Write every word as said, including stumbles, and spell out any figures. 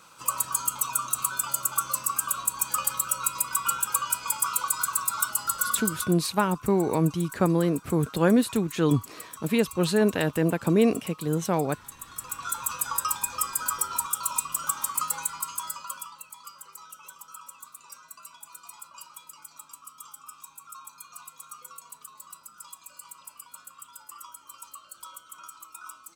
tusind svar på, om de er kommet ind på drømmestudiet. Og firs procent af dem, der kom ind, kan glæde sig over.